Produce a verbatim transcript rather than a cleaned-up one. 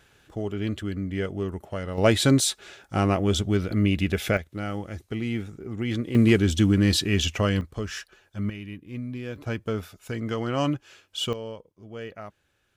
ported into India will require a license, and that was with immediate effect. Now, I believe the reason India is doing this is to try and push a made in India type of thing going on. So the way Apple